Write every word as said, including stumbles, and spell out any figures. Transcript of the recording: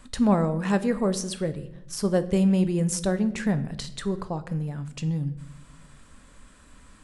Tomorrow have your horses ready, so that they may be in starting trim at two o'clock in the afternoon.